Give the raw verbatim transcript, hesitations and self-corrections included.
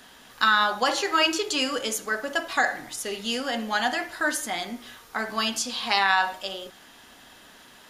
Uh, what you're going to do is work with a partner. So you and one other person are going to have a